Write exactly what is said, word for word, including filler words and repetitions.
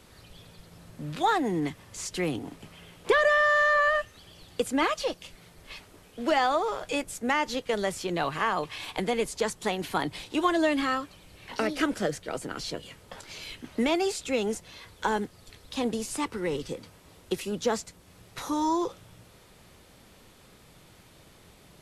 one string. Ta-da! It's magic. Well, it's magic unless you know how, and then it's just plain fun. You want to learn how? All right, come close, girls, and I'll show you. Many strings um, can be separated if you just pull